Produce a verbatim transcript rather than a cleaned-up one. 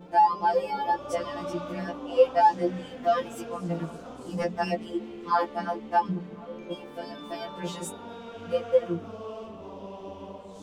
ಮಲಯಾಳಂ ಚಲನಚಿತ್ರ ಥಿಯೇಟರ್ನಲ್ಲಿ ಕಾಣಿಸಿಕೊಂಡರು. ಇದಕ್ಕಾಗಿ ಆತ ತಮ್ಮ ಫಿಲ್ಮ್ ಫೇರ್ ಪ್ರಶಸ್ತಿ ಗೆದ್ದರು.